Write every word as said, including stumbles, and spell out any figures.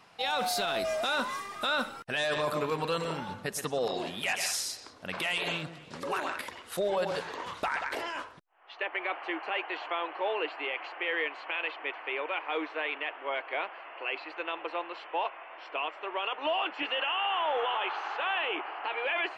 The outside, huh? Huh? Hello, welcome to Wimbledon. Hits the ball, yes. And again, whack, forward, back. Stepping up to take this phone call is the experienced Spanish midfielder, Jose Networker. Places the numbers on the spot, starts the run-up, launches it. Oh, I say! Have you ever